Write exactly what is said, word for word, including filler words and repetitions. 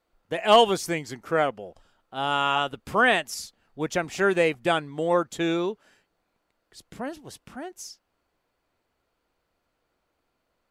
The Elvis thing's incredible. Uh, the Prince, which I'm sure they've done more to. Because Prince was Prince?